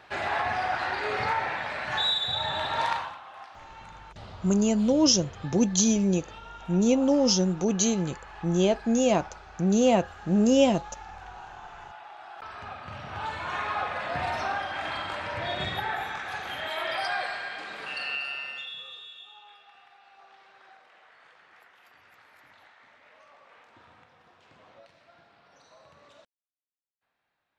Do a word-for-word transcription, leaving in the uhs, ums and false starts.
Мне нужен будильник. Не нужен будильник. Нет, нет, нет, нет.